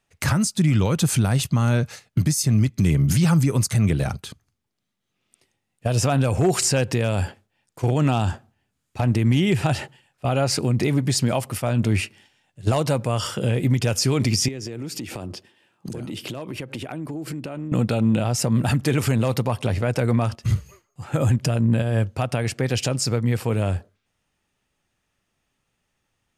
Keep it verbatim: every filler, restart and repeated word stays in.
Kannst du die Leute vielleicht mal ein bisschen mitnehmen? Wie haben wir uns kennengelernt? Ja, das war in der Hochzeit der Corona-Pandemie, war, war das. Und irgendwie bist du mir aufgefallen durch Lauterbach-Imitation, die ich sehr, sehr lustig fand. Und ja. ich glaube, ich habe dich angerufen dann und dann hast du am, am Telefon in Lauterbach gleich weitergemacht. Und dann äh, ein paar Tage später standst du bei mir vor der